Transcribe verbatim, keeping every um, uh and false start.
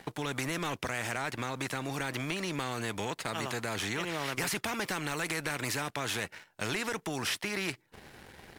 Pole by nemal prehrať, mal by tam uhrať minimálne bod, aby ano, teda žil. Ja si pamätám na legendárny zápas, že Liverpool štyri,